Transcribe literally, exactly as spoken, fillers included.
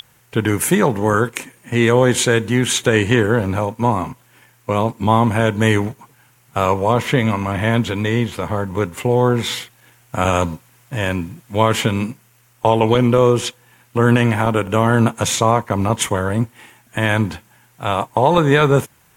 to do field work, he always said, you stay here and help Mom. Well, Mom had me uh, washing on my hands and knees the hardwood floors uh, and washing all the windows, learning how to darn a sock, I'm not swearing, and uh, all of the other